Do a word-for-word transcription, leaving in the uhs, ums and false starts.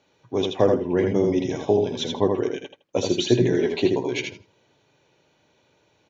was part of Rainbow Media Holdings Incorporated, a subsidiary of Cablevision.